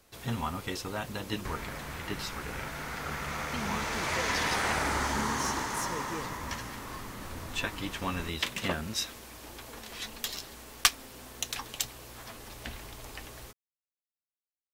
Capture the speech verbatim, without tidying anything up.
Pin one. Okay, so that that did work. It did sort it out. Check each one of these pins.